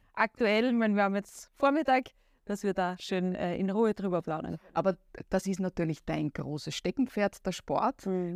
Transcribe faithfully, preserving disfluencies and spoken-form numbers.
aktuell. Ich meine, wir haben jetzt Vormittag, dass wir da schön äh, in Ruhe drüber plaudern. Aber das ist natürlich dein großes Steckenpferd, der Sport. Mhm.